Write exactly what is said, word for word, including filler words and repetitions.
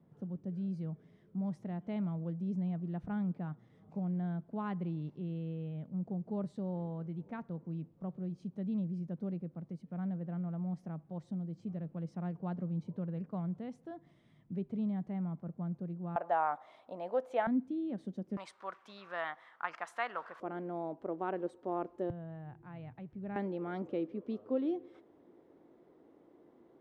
Bottadisio, mostre a tema Walt Disney a Villafranca con quadri e un concorso dedicato a cui proprio i cittadini, i visitatori che parteciperanno e vedranno la mostra possono decidere quale sarà il quadro vincitore del contest. Vetrine a tema per quanto riguarda i negozianti, associazioni sportive al castello che faranno provare lo sport ai, ai più grandi ma anche ai più piccoli.